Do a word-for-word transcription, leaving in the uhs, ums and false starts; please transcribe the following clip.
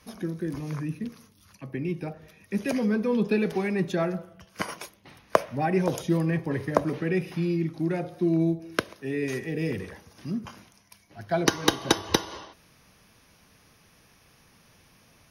Creo que no les dije. Apenita. Este es el momento donde ustedes le pueden echar varias opciones. Por ejemplo, perejil, curatú, eh, ere-ere. ¿Mm? Acá le pueden echar.